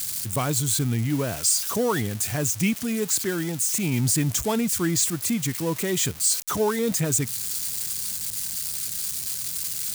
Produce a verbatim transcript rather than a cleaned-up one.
advisors in the U S, Corient has deeply experienced teams in twenty-three strategic locations. Corient has a